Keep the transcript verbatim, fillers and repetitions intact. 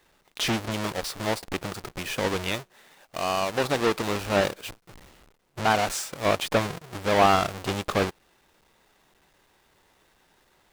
či vnímam osobnosť, pri tom, kto to píše, alebo nie. Uh, možno kvôli tomu, že, že naraz uh, čítam veľa denníkov